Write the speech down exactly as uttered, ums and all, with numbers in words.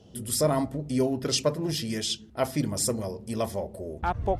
do sarampo e outras patologias, afirma Samuel Ilavoco. Há pouco